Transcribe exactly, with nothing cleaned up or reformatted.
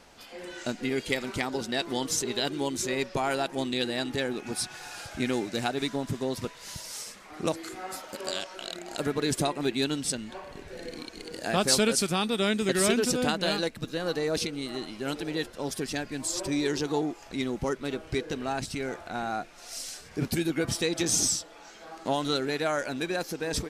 uh, near Kevin Campbell's net once. He didn't one save, bar that one near the end there. That was, you know, they had to be going for goals. But look, uh, everybody was talking about Eunans, and that's City Setanta down to the ground today. Setanta, yeah. Like, but at the end of the day, Oisín, they're intermediate Ulster champions two years ago. You know, Bert might have beat them last year. Uh, they were through the group stages, onto the radar, and maybe that's the best way